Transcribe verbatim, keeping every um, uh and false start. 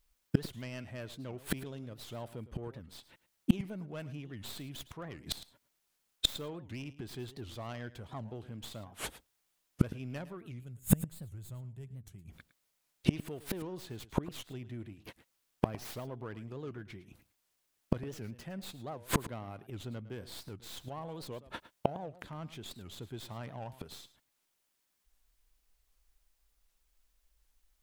This man has no feeling of self-importance, even when he receives praise. So deep is his desire to humble himself that he never even thinks of his own dignity. He fulfills his priestly duty by celebrating the liturgy, but his intense love for God is an abyss that swallows up all consciousness of his high office.